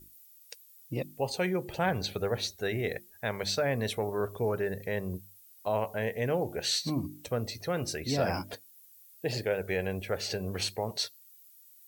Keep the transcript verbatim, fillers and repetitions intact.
Yep. What are your plans for the rest of the year? And we're saying this while we're recording in uh, in August mm. twenty twenty. Yeah. So this is going to be an interesting response.